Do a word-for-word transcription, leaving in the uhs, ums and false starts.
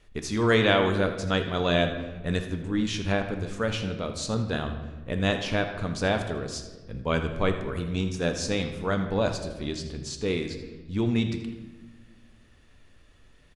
It's your eight hours out tonight, my lad, and if the breeze should happen to freshen about sundown, and that chap comes after us, and by the piper he means that same, for I'm blessed if he isn't and stays, you'll need to...